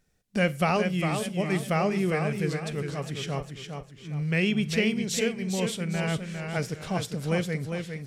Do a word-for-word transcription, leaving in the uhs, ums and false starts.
their values, their values what they value what they in a visit to a coffee shop, shop maybe changing, certainly more so now as the cost of living